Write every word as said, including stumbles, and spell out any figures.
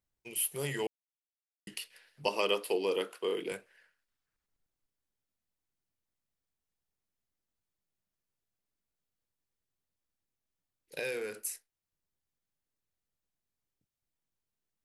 Üstüne yoğurt, baharat olarak böyle. Evet.